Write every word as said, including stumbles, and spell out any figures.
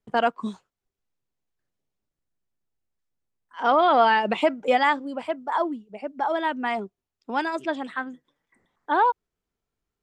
تراكم. اه بحب، يا لهوي بحب قوي، بحب قوي العب معاهم. هو انا اصلا عشان حافظ. اه